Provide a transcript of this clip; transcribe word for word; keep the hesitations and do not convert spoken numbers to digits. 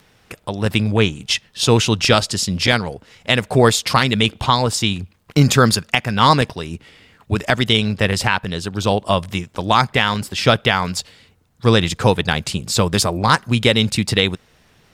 a living wage, social justice in general, and of course trying to make policy in terms of economically with everything that has happened as a result of the, the lockdowns, the shutdowns related to COVID nineteen. So there's a lot we get into today with